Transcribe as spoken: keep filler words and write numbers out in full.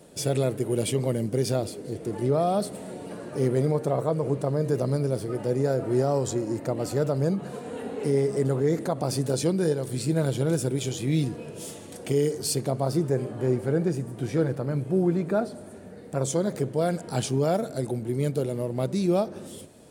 Hacer la articulación con empresas este, privadas. Eh, venimos trabajando justamente también de la Secretaría de Cuidados y Discapacidad también eh, en lo que es capacitación desde la Oficina Nacional de Servicio Civil, que se capaciten de diferentes instituciones también públicas, personas que puedan ayudar al cumplimiento de la normativa.